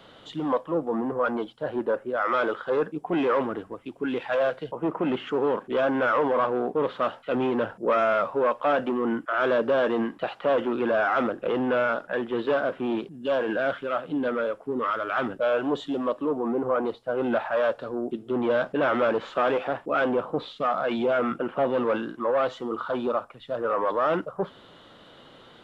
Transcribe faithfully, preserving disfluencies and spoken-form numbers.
المسلم مطلوب منه أن يجتهد في أعمال الخير في كل عمره وفي كل حياته وفي كل الشهور، لأن عمره فرصة ثمينة وهو قادم على دار تحتاج إلى عمل، فإن الجزاء في الدار الآخرة إنما يكون على العمل. فالمسلم مطلوب منه أن يستغل حياته في الدنيا بالأعمال الصالحة، وأن يخص أيام الفضل والمواسم الخيرة كشهر رمضان يخص